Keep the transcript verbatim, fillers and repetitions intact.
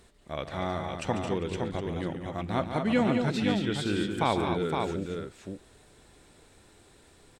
呃，他创作的创帕宾用啊，他帕宾用它其实就是法文的法文的服